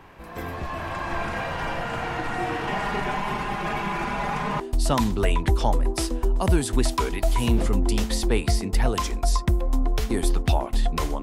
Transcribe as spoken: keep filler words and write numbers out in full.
Some blamed comets, others whispered it came from deep space intelligence. Here's the part no one